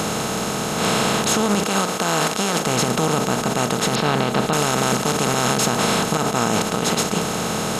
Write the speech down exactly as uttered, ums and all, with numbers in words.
Suomi kehottaa kielteisen turvapaikkapäätöksen saaneita palaamaan kotimaahansa vapaaehtoisesti.